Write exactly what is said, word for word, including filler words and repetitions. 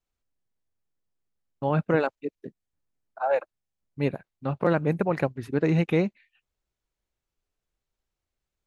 No es por el ambiente. A ver, mira, no es por el ambiente porque al principio te dije que